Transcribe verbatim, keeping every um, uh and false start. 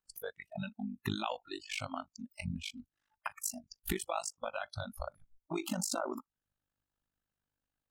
wirklich einen unglaublich charmanten englischen Akzent. Viel Spaß bei der aktuellen Folge. We can start with